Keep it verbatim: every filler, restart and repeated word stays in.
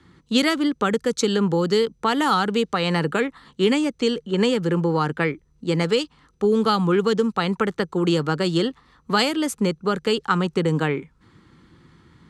இரவில் படுக்கச் செல்லும்போது பல ஆர்.வி. பயனர்கள் இணையத்தில் இணைய விரும்புவார்கள், எனவே பூங்கா முழுவதும் பயன்படுத்தக்கூடிய வகையில் வயர்லெஸ் நெட்வொர்க்கை அமைத்திடுங்கள்.